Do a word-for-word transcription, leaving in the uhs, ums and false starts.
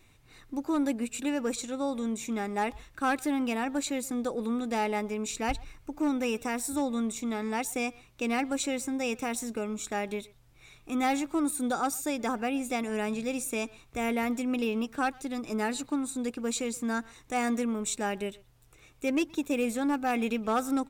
Bu konuda güçlü ve başarılı olduğunu düşünenler Carter'ın genel başarısını da olumlu değerlendirmişler, bu konuda yetersiz olduğunu düşünenlerse genel başarısını da yetersiz görmüşlerdir. Enerji konusunda az sayıda haber izleyen öğrenciler ise değerlendirmelerini Carter'ın enerji konusundaki başarısına dayandırmamışlardır. Demek ki televizyon haberleri bazı noktalarda